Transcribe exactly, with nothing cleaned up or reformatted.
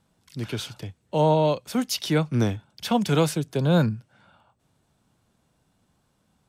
느꼈을 때? 어 솔직히요? 네. 처음 들었을 때는